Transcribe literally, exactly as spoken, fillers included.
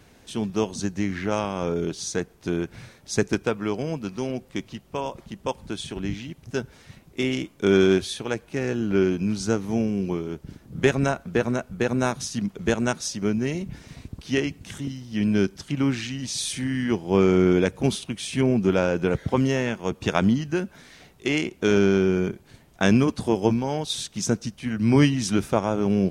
d'ores et déjà euh, cette, euh, cette table ronde donc, qui, por- qui porte sur l'Égypte et euh, sur laquelle nous avons euh, Bernard, Bernard, Bernard, Sim- Bernard Simonet qui a écrit une trilogie sur euh, la construction de la, de la première pyramide et euh, un autre roman qui s'intitule Moïse le pharaon